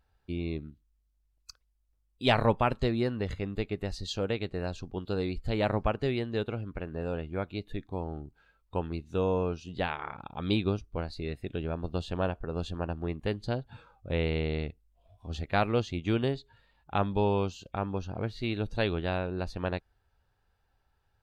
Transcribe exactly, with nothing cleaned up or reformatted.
y, y arroparte bien de gente que te asesore, que te da su punto de vista, y arroparte bien de otros emprendedores. Yo aquí estoy con, con mis dos ya amigos, por así decirlo. Llevamos dos semanas, pero dos semanas muy intensas. Eh, José Carlos y Yunes, ambos, ambos, a ver si los traigo ya la semana que